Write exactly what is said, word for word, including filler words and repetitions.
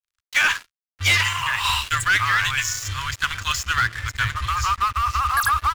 Yeah! Yeah! The record is always coming close to the record. It's coming close.